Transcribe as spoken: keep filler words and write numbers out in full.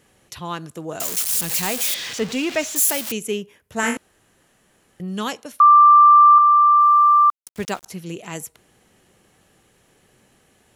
time of the world, okay? So do your best to stay busy, plan the night before productively as